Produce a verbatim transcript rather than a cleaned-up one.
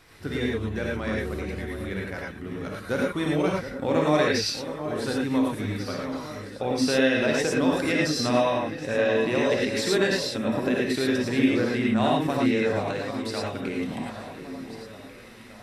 Tree op derde Mei van die Republiek Kerk Bloemberg. Dirk, goeiemôre. Môre Marius. Ons is iemand vir die vyand. Ons uh, luister nog eens na uh, deel uit Exodus, vanoggend uit Exodus drie oor die naam van die Here wat hy homself bekend maak.